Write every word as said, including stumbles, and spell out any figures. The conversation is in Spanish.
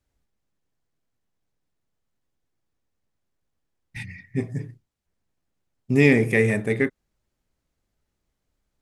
Dime que hay gente que